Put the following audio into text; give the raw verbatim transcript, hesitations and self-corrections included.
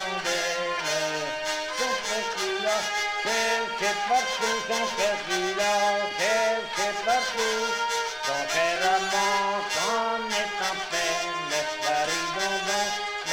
Partout, son frère village, c'est partout, son frère amant, en est en peine, la rive